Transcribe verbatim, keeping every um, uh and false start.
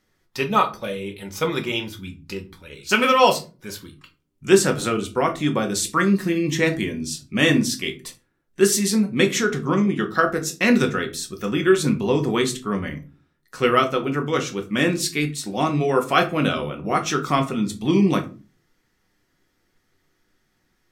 did not play and some of the games we did play. Send me the rolls this week. This episode is brought to you by the spring cleaning champions, Manscaped. This season, make sure to groom your carpets and the drapes with the leaders in below-the-waist grooming. Clear out that winter bush with Manscaped's Lawnmower five point oh and watch your confidence bloom like...